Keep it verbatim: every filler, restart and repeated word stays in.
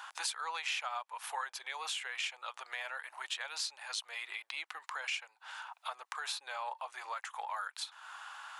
This early shop affords an illustration of the manner in which Edison has made a deep impression on the personnel of the electrical arts.